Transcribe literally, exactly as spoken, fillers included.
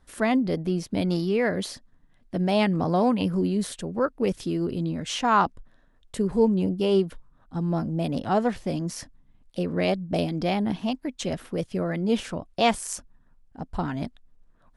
friended these many years, the man Maloney who used to work with you in your shop, to whom you gave, among many other things, a red bandana handkerchief with your initial S upon it,